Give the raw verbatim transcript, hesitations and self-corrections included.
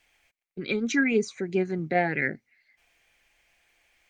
An injury is forgiven better